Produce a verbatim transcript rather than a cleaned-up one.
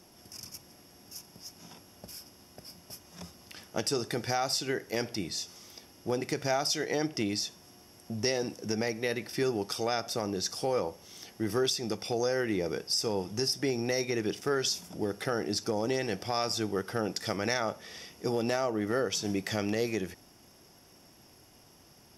until the capacitor empties. When the capacitor empties, then the magnetic field will collapse on this coil, reversing the polarity of it. So this being negative at first, where current is going in, and positive where current's coming out, it will now reverse and become negative.